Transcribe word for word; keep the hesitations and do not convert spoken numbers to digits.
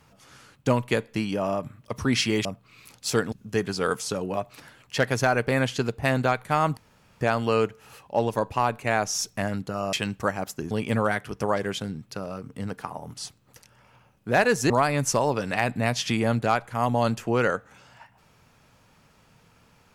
don't get the uh, appreciation certainly they deserve. So uh, check us out at banished to the pen dot com. Download all of our podcasts and uh, perhaps they interact with the writers and uh, in the columns. That is it. Ryan Sullivan at nats g m dot com on Twitter.